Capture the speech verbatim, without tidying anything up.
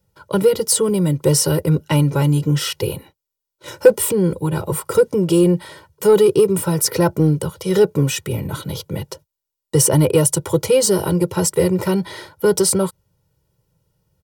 und werde zunehmend besser im einbeinigen Stehen. Hüpfen oder auf Krücken gehen würde ebenfalls klappen, doch die Rippen spielen noch nicht mit. Bis eine erste Prothese angepasst werden kann, wird es noch